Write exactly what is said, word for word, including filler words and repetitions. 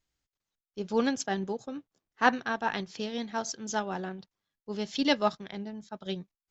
Wir wohnen zwar in Bochum, haben aber ein Ferienhaus im Sauerland, wo wir viele Wochenenden verbringen.